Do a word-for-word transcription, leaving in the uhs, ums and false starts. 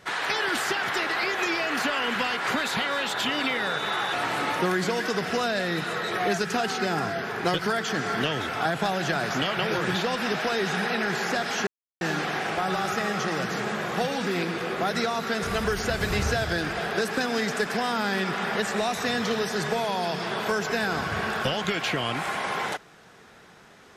Intercepted in the end zone by Chris Harris Junior The result of the play is a touchdown. Now, correction. No. I apologize. No, no worries. The result of the play is an interception by Los Angeles. Holding by the offense, number seventy-seven. This penalty's declined. It's Los Angeles' ball. First down. All good, Sean.